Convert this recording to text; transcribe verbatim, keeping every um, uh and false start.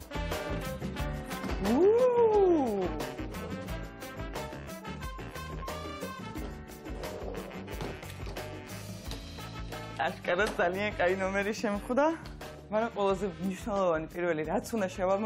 Ooh. აშკარად ძალიან კაი ნომერი შემხვდა, მაგრამ ყველაზე მნიშვნელოვანი პირველი რაც უნდა შევალ